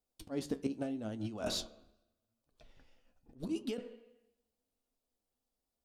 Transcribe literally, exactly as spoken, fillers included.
priced at eight ninety-nine U S. We get